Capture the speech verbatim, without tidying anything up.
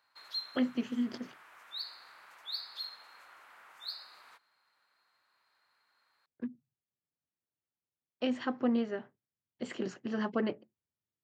Es difícil decir. Es japonesa. Es que los, los japoneses.